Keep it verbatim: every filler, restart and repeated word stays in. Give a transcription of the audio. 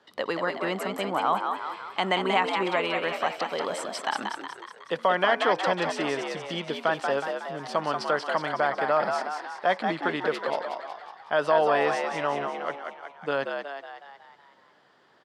that we weren't doing something well, and then we have to be ready to reflectively listen to them. If our natural tendency is to be defensive when someone starts coming back at us, that can be pretty difficult. As always, you know, the